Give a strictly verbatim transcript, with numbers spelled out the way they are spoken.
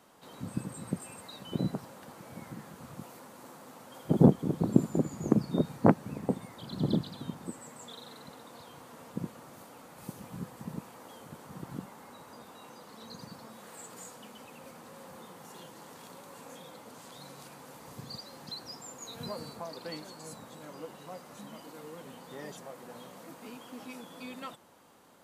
Part of the beach, we'll have a look. She might, she might be there already. Yeah, she might be down there. Could be, because you, you're not